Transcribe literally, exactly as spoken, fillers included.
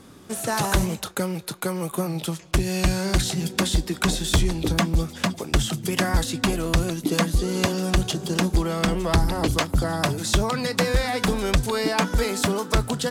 Tócame, tócame, tócame con tus pies. Así despacito y que se sientan más. Cuando suspiras y quiero verte arder. La noche de locura ven baja pa' acá. Donde te vea y tú me puedas ver. Solo pa' escuchar